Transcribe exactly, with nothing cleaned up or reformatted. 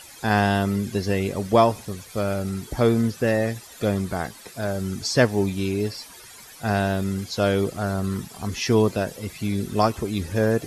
Um, there's a, a wealth of um, poems there going back um, several years. Um, so um, I'm sure that if you liked what you heard,